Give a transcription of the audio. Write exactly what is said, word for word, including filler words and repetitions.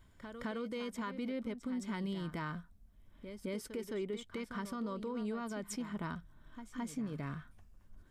가로되 자비를 베푼 자니이다. 예수께서 이르시되 가서 너도 이와 같이 하라 하시니라.